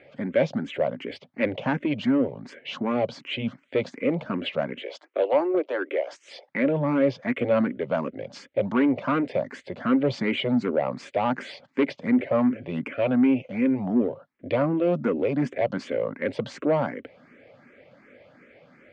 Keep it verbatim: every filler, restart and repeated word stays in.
investment strategist, and Kathy Jones, Schwab's chief fixed income strategist, along with their guests, analyze economic developments and bring context to conversations around stocks, fixed income, the economy, and more. Download the latest episode and subscribe.